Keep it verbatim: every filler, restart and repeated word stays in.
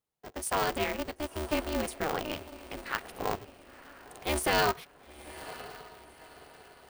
the solidarity that they can give you is really impactful. And so